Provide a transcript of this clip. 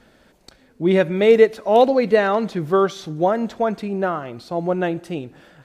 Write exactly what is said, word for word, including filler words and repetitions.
We have made it all the way down to verse one twenty-nine, Psalm one nineteen.